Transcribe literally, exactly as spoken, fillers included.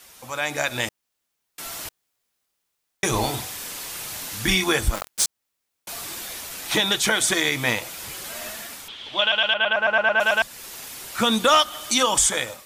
but I ain't got name. He'll be with us. Can the church say amen? Conduct yourself